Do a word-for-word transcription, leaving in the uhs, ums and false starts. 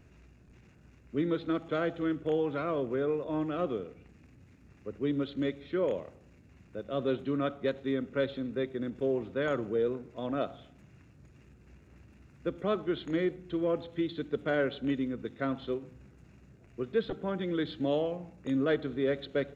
We must not try to impose our will on others, but we must make sure that others do not get the impression they can impose their will on us. The progress made towards peace at the Paris meeting of the Council was disappointingly small in light of the expectations